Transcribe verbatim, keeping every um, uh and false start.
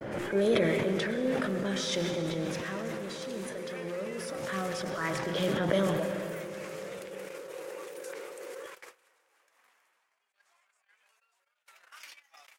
Later, internal combustion engines powered machines until rural power supplies became available.